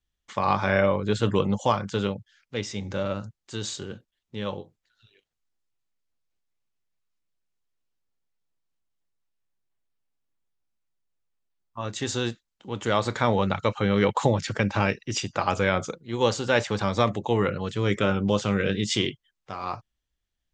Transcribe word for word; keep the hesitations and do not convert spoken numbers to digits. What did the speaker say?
法，还有就是轮换这种类型的知识，你有啊，其实我主要是看我哪个朋友有空，我就跟他一起打这样子。如果是在球场上不够人，我就会跟陌生人一起打。